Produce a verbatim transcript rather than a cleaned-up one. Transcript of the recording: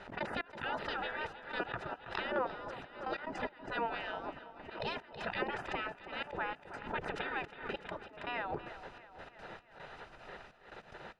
Percept is also very helpful for animals to learn to use them well, and even to understand the network, which very few people can do.